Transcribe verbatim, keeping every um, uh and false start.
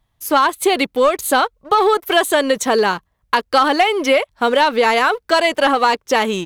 स्वास्थ्य रिपोर्टसँ बहुत प्रसन्न छलाह आ कहलनि जे हमरा व्यायाम करैत रहबाक चाही।